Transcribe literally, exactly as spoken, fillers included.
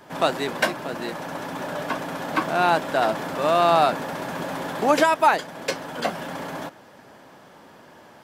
Vou fazer, vou ter que fazer. Ah, tá fuck. Puxa, rapaz!